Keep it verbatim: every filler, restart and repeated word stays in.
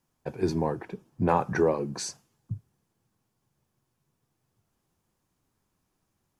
is marked "Not Drugs".